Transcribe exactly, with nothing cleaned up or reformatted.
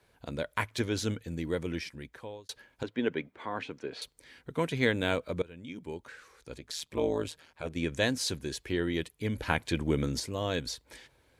and their activism in the revolutionary cause has been a big part of this. We're going to hear now about a new book that explores how the events of this period impacted women's lives.